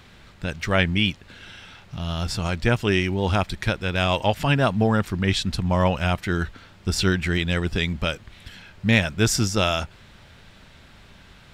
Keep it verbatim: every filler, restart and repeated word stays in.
that dry meat. Uh, so I definitely will have to cut that out. I'll find out more information tomorrow after the surgery and everything. But man, this is uh